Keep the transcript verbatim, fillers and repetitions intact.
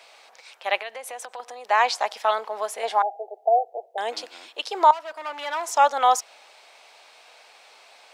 Quero agradecer essa oportunidade de estar aqui falando com vocês de um assunto tão importante uhum. e que move a economia não só do nosso